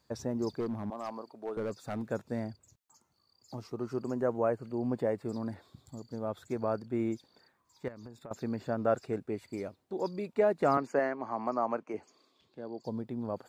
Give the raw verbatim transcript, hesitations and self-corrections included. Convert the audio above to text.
ऐसे हैं जो कि मोहम्मद आमिर को बहुत ज़्यादा पसंद करते हैं। और शुरू शुरू में जब वो आए तो धूम मचाई थी उन्होंने, और अपनी वापसी के बाद भी चैम्पियंस ट्रॉफी में शानदार खेल पेश किया। तो अभी क्या चांस है मोहम्मद आमिर के, क्या वो कमेटी में वापस